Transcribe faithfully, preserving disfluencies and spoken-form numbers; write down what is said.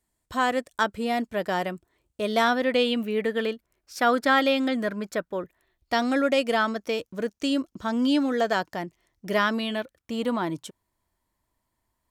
ഭാരത് അഭിയാൻ പ്രകാരം എല്ലാവരുടെയും വീടുകളിൽ ശൗചാലയങ്ങൾ നിർമ്മിച്ചപ്പോൾ തങ്ങളുടെ ഗ്രാമത്തെ വൃത്തിയും ഭംഗിയുമുള്ളതാക്കാൻ ഗ്രാമീണർ തീരുമാനിച്ചു.